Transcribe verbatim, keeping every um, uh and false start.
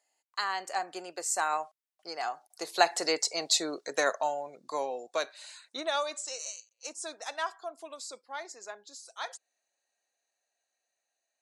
And um, Guinea-Bissau, you know, deflected it into their own goal. But, you know, it's it, it's a, an AFCON full of surprises. I'm just, I'm